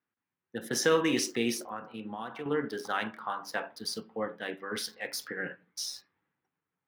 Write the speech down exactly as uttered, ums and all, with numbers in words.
The facility is based on a modular design concept to support diverse experience.